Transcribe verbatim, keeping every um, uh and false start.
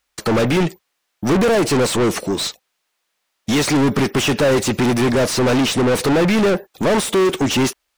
автомобиль выбирайте на свой вкус. Если вы предпочитаете передвигаться на личном автомобиле, вам стоит учесть